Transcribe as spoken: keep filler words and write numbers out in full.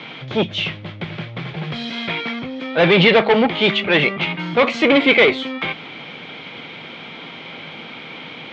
kit. Ela é vendida como kit pra gente. Então o que significa isso?